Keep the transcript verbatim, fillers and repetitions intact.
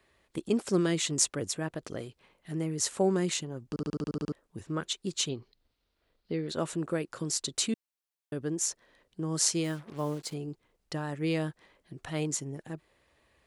The inflammation spreads rapidly, and there is formation of blood with much itching. There is often great constitutional disturbance, nausea, vomiting, diarrhea, and pains in the abdomen.